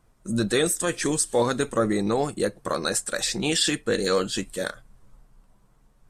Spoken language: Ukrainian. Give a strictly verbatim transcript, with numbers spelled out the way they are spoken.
З дитинства чув спогади про війну як про найстрашніший період життя.